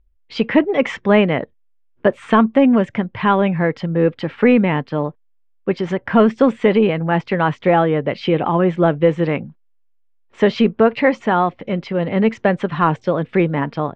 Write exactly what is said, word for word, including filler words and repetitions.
She couldn't explain it, but something was compelling her to move to Fremantle, which is a coastal city in Western Australia that she had always loved visiting. So she booked herself into an inexpensive hostel in Fremantle